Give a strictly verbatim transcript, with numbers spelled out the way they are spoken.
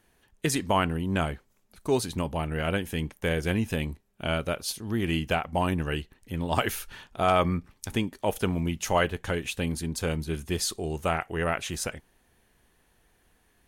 Is it binary? No. Of course it's not binary. I don't think there's anything uh, that's really that binary in life. Um, I think often when we try to coach things in terms of this or that, we're actually saying